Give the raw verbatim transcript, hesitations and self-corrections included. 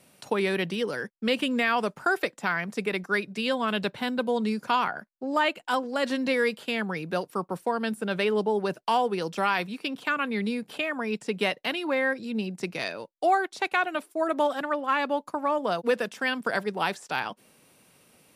Toyota dealer, making now the perfect time to get a great deal on a dependable new car. Like a legendary Camry built for performance and available with all-wheel drive, you can count on your new Camry to get anywhere you need to go. Or check out an affordable and reliable Corolla with a trim for every lifestyle.